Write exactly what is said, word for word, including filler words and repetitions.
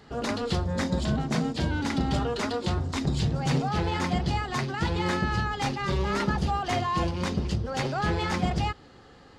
Luego me acerqué a la playa, le cantaba Soledad. Luego me acerqué a...